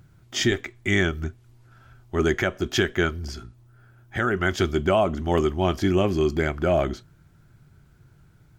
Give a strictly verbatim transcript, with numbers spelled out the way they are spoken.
chick inn where they kept the chickens. And Harry mentioned the dogs more than once. He loves those damn dogs.